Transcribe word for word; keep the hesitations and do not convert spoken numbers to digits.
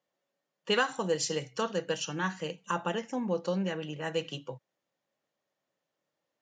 Debajo del selector de personaje aparece un botón de habilidad de equipo.